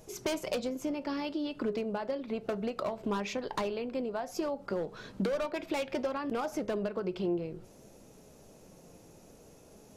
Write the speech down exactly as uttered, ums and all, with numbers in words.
Space agency ने कहा है कि ये कृत्रिम बादल रिपब्लिक ऑफ मार्शल आइलैंड के निवासियों को दो रॉकेट फ्लाइट के दौरान नौ सितंबर को दिखेंगे।